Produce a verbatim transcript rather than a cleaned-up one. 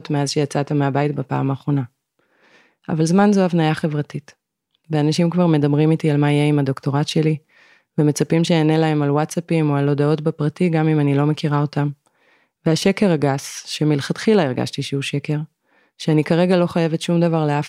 מאז שיצאת מהבית בפעם האחרונה. אבל זמן זו הבניה חברתית. ואנשים כבר מדברים איתי על מה יהיה עם הדוקטורט שלי, ומצפים שיענה להם על וואטסאפים או על הודעות בפרטי, גם אם אני לא מכירה אותם. והשקר הגס, שמלכתחילה הרגשתי שהוא שקר, שאני כרגע לא חייבת שום דבר לאף